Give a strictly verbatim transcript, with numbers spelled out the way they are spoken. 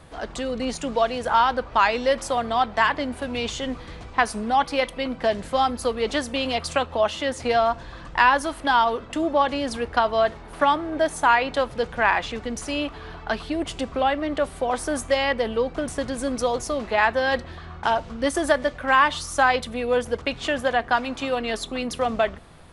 to these two bodies are the pilots or not, that information has not yet been confirmed. So we are just being extra cautious here. As of now, two bodies recovered from the site of the crash. You can see a huge deployment of forces there. The local citizens also gathered. Uh, this is at the crash site, viewers. The pictures that are coming to you on your screens from Bad